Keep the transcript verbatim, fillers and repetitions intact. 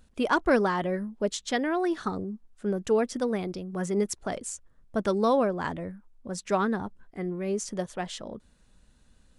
The upper ladder, which generally hung from the door to the landing, was in its place, but the lower ladder was drawn up and raised to the threshold.